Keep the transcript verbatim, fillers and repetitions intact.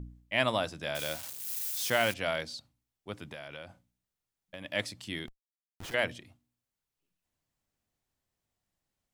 analyze the data, strategize with the data, and execute strategy.